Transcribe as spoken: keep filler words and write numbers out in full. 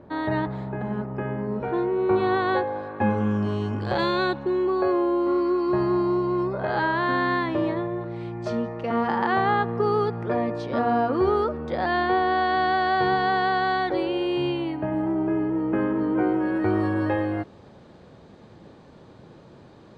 Aku hanya mengingatmu, ayah. Jika aku telah jauh darimu.